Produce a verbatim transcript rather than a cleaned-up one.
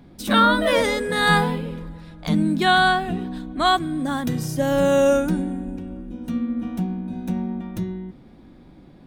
Strong at night, and you're more than I deserve.